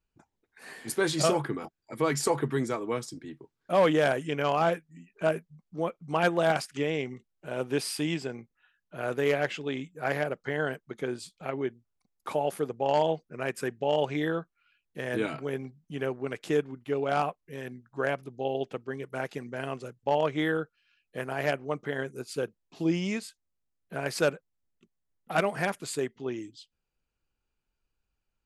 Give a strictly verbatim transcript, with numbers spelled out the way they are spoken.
Especially uh, soccer, man. I feel like soccer brings out the worst in people. Oh yeah, you know, I, I what, my last game uh, this season, uh, they actually, I had a parent because I would call for the ball and I'd say ball here, and yeah. when you know when a kid would go out and grab the ball to bring it back in bounds, I ball here, and I had one parent that said please, and I said I don't have to say please.